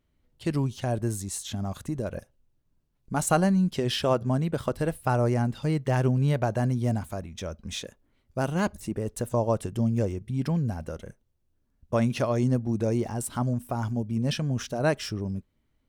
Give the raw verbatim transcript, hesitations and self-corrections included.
که رویکرد زیست شناختی داره. مثلا این که شادمانی به خاطر فرایندهای درونی بدن یه نفر ایجاد میشه و ربطی به اتفاقات دنیای بیرون نداره. با اینکه آیین بودایی از همون فهم و بینش مشترک شروع میکنه